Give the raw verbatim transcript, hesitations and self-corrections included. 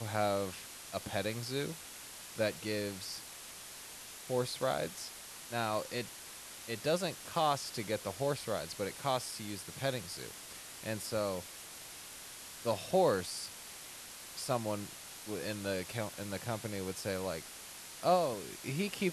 have a petting zoo that gives horse rides. Now, it it doesn't cost to get the horse rides, but it costs to use the petting zoo. And so the horse, someone in the in the company would say like, "Oh, he keeps